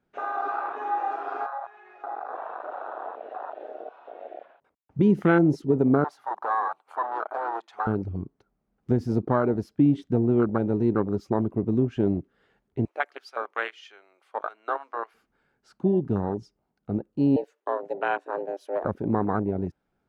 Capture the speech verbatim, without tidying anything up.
Be friends with the merciful God from your early childhood. This is a part of a speech delivered by the leader of the Islamic Revolution in Taklif celebration for a number of schoolgirls on the eve of the birth anniversary of Imam Ali.